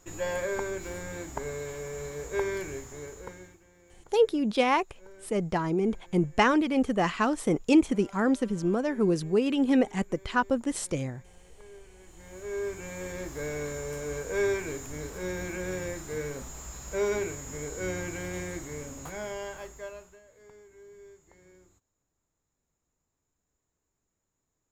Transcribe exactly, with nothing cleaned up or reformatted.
Thank you, Jack, said Diamond, and bounded into the house and into the arms of his mother, who was waiting him at the top of the stair.